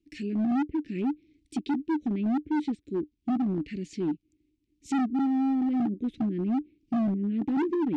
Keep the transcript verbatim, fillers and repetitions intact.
खालामनो थाखाय टिकेट बख'नायनि प्रसेसखौ मोजां मोनथारासै। जों गोलाव लाइनाव गसंनानै नेनो नाजानाय जाबाय।